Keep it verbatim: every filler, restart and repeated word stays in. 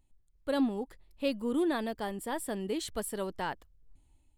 प्रमुख हे गुरु नानकांचा संदेश पसरवतात.